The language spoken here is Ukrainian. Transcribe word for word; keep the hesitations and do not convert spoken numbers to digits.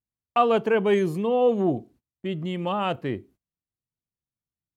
Але треба їх знову піднімати.